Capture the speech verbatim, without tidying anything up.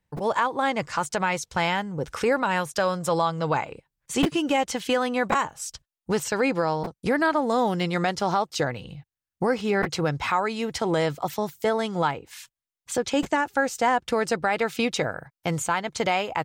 will outline a customized plan with clear milestones along the way, so you can get to feeling your best. With Cerebral, you're not alone in your mental health journey. We're here to empower you to live a fulfilling life. So take that first step towards a brighter future and sign up today at